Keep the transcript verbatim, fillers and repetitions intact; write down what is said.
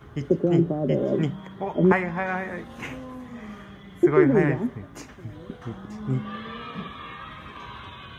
時間差で。お、はいはいはいはい。すごい早いですね。